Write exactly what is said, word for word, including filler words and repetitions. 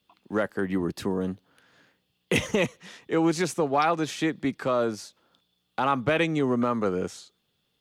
record you were touring. It was just the wildest shit because, and I'm betting you remember this,